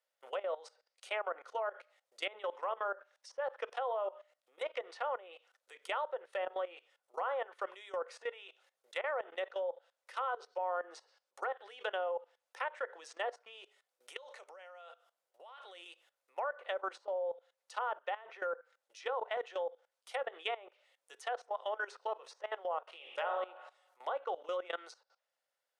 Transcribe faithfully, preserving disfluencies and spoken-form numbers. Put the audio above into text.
Wales, Cameron Clark, Daniel Grummer, Seth Capello, Nick and Tony, the Galpin family, Ryan from New York City, Darren Nickel, Kaz Barnes, Brett Libano, Patrick Wisniewski, Gil Cabrera, Watley, Mark Eversole, Todd Badger, Joe Edgel, Kevin Yank, the Tesla Owners Club of San Joaquin Valley, Michael Williams,